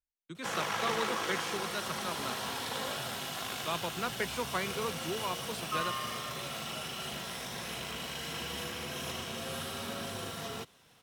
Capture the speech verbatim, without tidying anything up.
क्योंकि सबका वो जो पेट शो होता है सबका अपना-अपना। तो आप अपना पेट शो फाइंड करो जो आपको सबसे ज़्यादा